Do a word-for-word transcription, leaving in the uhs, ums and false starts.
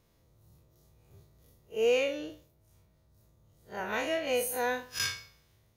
el, la bayonesa